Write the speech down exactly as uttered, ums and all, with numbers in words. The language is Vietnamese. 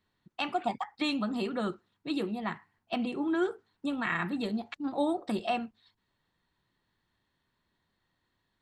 Em có thể tách riêng vẫn hiểu được. Ví dụ như là em đi uống nước, nhưng mà ví dụ như ăn uống thì em